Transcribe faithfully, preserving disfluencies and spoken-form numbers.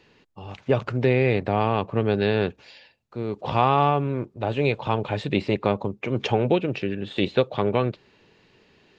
아, 야, 근데 나 그러면은 그 괌 나중에 괌 갈 수도 있으니까 그럼 좀 정보 좀 줄 수 있어? 관광지